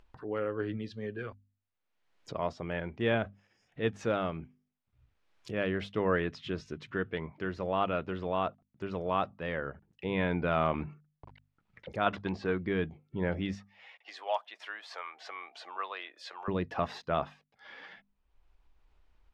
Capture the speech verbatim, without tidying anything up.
for whatever he needs me to do. It's awesome, man. Yeah. It's, um, yeah, your story, it's just, it's gripping. There's a lot of, there's a lot, there's a lot there. And, um, God's been so good. You know, he's, he's walked you through some, some, some really, some really tough stuff.